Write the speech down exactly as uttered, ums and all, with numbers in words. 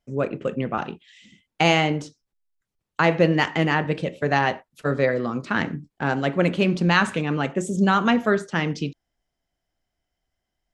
what you put in your body. And I've been an advocate for that for a very long time. Um, like when it came to masking, I'm like, this is not my first time teaching